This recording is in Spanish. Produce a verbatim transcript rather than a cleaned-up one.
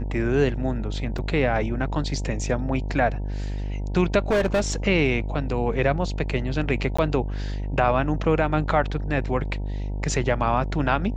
sentido del mundo. Siento que hay una consistencia muy clara. ¿Tú te acuerdas eh, cuando éramos pequeños, Enrique, cuando daban un programa en Cartoon Network que se llamaba Toonami?